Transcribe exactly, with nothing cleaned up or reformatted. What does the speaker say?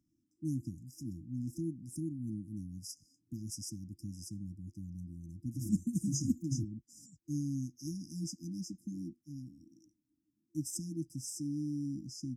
Okay, fine. Well, the third, the third one, you know, is biased to say because it's on my birthday in Indiana. But the third one, uh, I, I, I'm actually quite uh, excited to see see